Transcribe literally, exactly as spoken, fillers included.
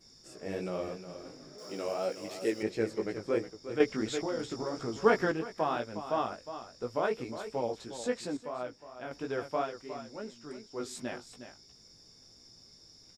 And, uh, you know, uh, he just gave me a chance to go make a play. The victory squares the Broncos' record at five and five. The Vikings fall to six and five after their five-game win streak was snapped.